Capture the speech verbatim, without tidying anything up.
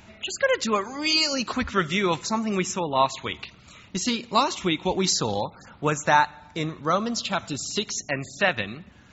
Just going to do a really quick review of something we saw last week. You see, last week what we saw was that in Romans chapters six and seven,